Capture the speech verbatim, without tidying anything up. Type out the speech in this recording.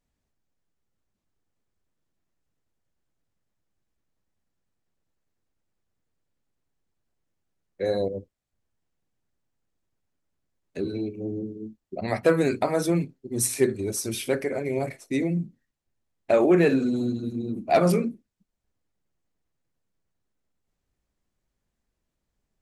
آه، ال... انا محتاج بين الامازون والمسيسيبي، بس مش فاكر انهي واحد فيهم. اقول الامازون.